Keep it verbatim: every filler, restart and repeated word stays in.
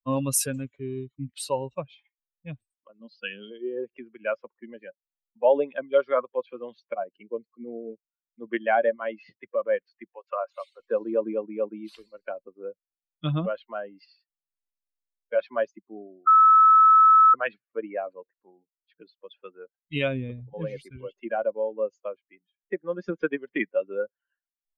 não é uma cena que, que o pessoal faz. Yeah. Mano, não sei, eu quis bilhar só porque imagina. Bowling, a melhor jogada podes fazer um strike, enquanto que no, no bilhar é mais tipo aberto, tipo, sei lá, até ali, ali, ali, ali e depois marcar, estás a ver? Uhum. Eu acho mais. Eu acho mais tipo. É mais variável, tipo, as coisas que podes fazer. Yeah, yeah, yeah. Bowling é, é tipo, é tirar a bola, se estás pinos. Tipo, não deixa de ser divertido, estás a ver?